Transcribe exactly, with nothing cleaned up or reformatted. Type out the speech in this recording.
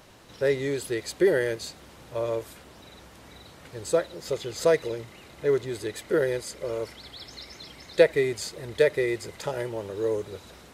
they use the experience of, in such as cycling, they would use the experience of decades and decades of time on the road with